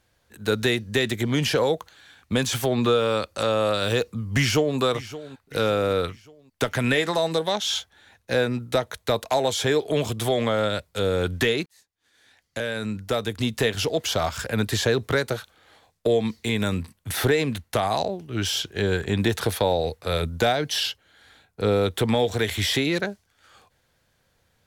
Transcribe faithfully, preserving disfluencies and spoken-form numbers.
Dat deed, deed ik in München ook. Mensen vonden uh, heel bijzonder uh, dat ik een Nederlander was. En dat ik dat alles heel ongedwongen uh, deed. En dat ik niet tegen ze opzag. En het is heel prettig om in een vreemde taal, dus uh, in dit geval uh, Duits, uh, te mogen regisseren.